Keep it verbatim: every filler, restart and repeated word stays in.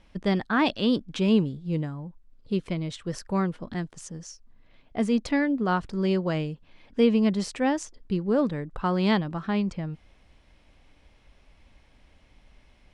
But then I ain't Jamie, you know," he finished with scornful emphasis, as he turned loftily away, leaving a distressed, bewildered Pollyanna behind him.